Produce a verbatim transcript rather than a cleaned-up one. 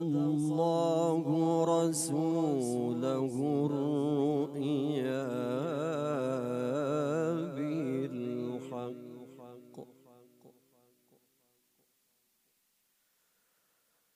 الله رسوله الرؤيا بالحق